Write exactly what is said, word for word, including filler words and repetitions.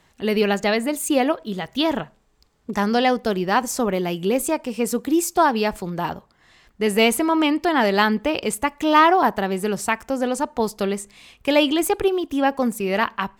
Le dio las llaves del cielo y la tierra, dándole autoridad sobre la iglesia que Jesucristo había fundado. Desde ese momento en adelante está claro a través de los Actos de los Apóstoles que la iglesia primitiva considera a